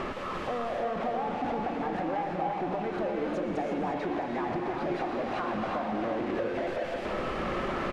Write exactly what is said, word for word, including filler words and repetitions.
เออเออเพราะว่าที่กูแต่งงานครั้งแรกเนาะกูก็ไม่เคยสนใจวายชุดแต่งงานที่กูเคยขับรถผ่านมาก่อนเลย